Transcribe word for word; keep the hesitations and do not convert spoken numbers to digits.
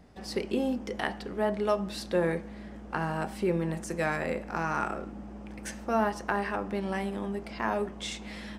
to eat at Red Lobster uh, a few minutes ago. Uh, except for that, I have been laying on the couch